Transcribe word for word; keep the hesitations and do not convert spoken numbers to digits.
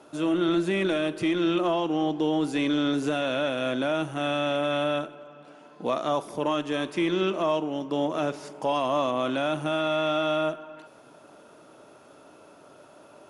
زلزلت الأرض زلزالها وأخرجت الأرض أثقالها